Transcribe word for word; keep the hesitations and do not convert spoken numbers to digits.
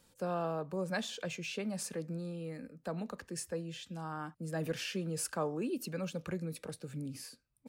Это было, знаешь, ощущение сродни тому, как ты стоишь на, не знаю, вершине скалы, и тебе нужно прыгнуть просто вниз.